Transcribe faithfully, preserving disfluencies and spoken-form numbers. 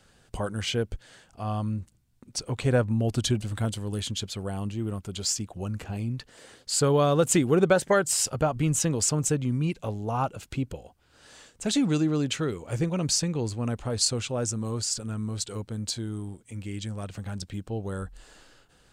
partnership. Um, it's okay to have a multitude of different kinds of relationships around you. We don't have to just seek one kind. So uh, let's see. What are the best parts about being single? Someone said you meet a lot of people. It's actually really, really true. I think when I'm single is when I probably socialize the most and I'm most open to engaging a lot of different kinds of people, where